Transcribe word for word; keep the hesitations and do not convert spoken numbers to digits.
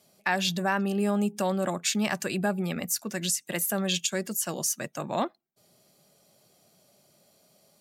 až dva milióny tón ročne, a to iba v Nemecku, takže si predstavme, že čo je to celosvetovo.